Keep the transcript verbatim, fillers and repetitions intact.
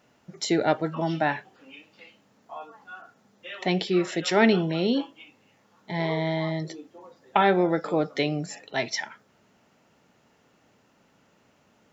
to Upward Wombat. Thank you for joining me, and I will record things later.